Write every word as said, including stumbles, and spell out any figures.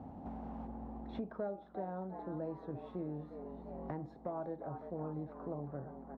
She crouched down to lace her shoes and spotted a four-leaf clover.